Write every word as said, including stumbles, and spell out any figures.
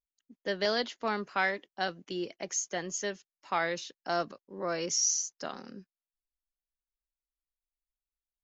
The village formed part of the extensive parish of Royston.